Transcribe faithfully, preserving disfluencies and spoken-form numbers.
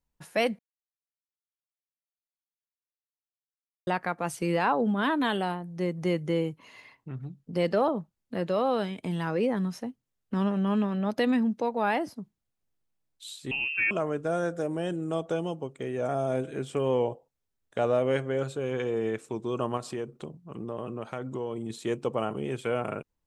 Afecta la capacidad humana, la de, de, de, Ujú. de todo, de todo en, en la vida, no sé. No, no, no, no, no temes un poco a eso. Sí, la verdad de temer no temo porque ya eso cada vez veo ese futuro más cierto. No, no es algo incierto para mí. O sea,